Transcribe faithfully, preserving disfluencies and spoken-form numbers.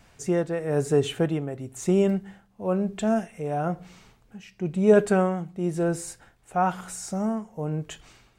interessierte er sich für die Medizin und er studierte dieses Fachs und